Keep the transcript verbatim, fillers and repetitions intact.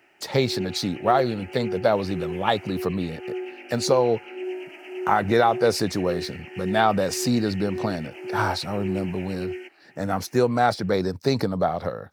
to cheat, where I didn't even think that that was even likely for me. And so I get out that situation, but now that seed has been planted. Gosh, I remember when, and I'm still masturbating thinking about her.